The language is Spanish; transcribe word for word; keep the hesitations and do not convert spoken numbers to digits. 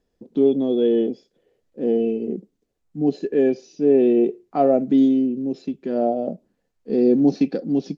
nocturno de eh, mus- es eh, R and B, música, eh, música, música